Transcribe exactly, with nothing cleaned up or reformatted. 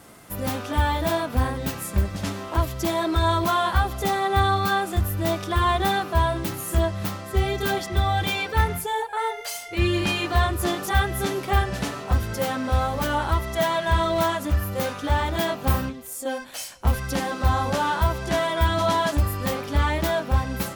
Eine kleine Wanze, auf der Mauer, auf der Lauer sitzt eine kleine Wanze. Seht euch nur die Wanze an, wie die Wanze tanzen kann. Auf der Mauer, auf der Lauer sitzt eine kleine Wanze. Auf der Mauer, auf der Lauer sitzt eine kleine Wanze.